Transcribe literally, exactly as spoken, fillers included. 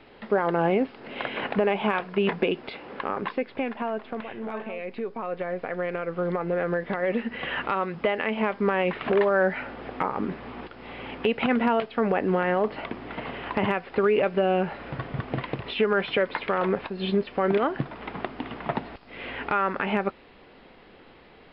Brown Eyes. Then I have the baked um, six-pan palettes from Wet n Wild. Okay, I do apologize. I ran out of room on the memory card. Um, then I have my four um, eight-pan palettes from Wet n Wild. I have three of the shimmer strips from Physicians Formula. Um, I have a